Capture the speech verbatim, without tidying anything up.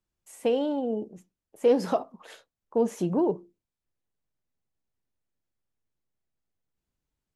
Sem, sem os óculos. Consigo?